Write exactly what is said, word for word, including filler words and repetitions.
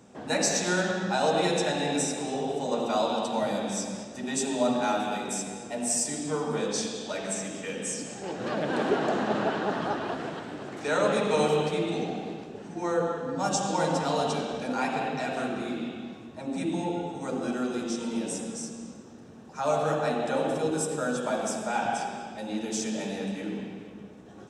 Next year, I will be attending a school full of valedictorians, Division One athletes, and super rich legacy kids. There will be both people who are much more intelligent than I could ever be, and people who are literally geniuses. However, I don't feel discouraged by this fact, and neither should any of you.